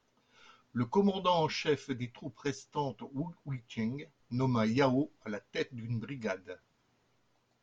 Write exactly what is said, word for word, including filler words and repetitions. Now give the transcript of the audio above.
Le commandant en chef des troupes restantes Wu Huicheng nomma Yao à la tête d'une brigade.